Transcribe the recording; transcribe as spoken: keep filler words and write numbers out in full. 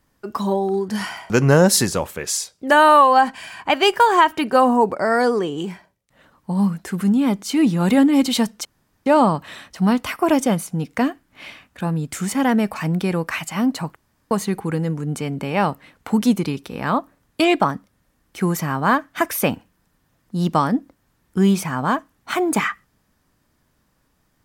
Cold. The nurse's office. No, I think I'll have to go home early. 오, 두 분이 아주 열연을 해주셨죠? 정말 탁월하지 않습니까? 그럼 이 두 사람의 관계로 가장 적절한 것을 고르는 문제인데요. 보기 드릴게요. 일 번, 교사와 학생. 이 번, 의사와 환자.